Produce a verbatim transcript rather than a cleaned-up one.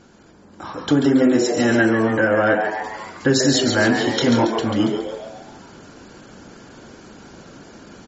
twenty minutes in and on the ride, there's this man, he came up to me.